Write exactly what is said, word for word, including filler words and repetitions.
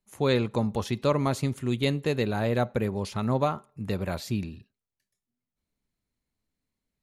fue el compositor más influyente de la era pre-bossa nova de Brasil.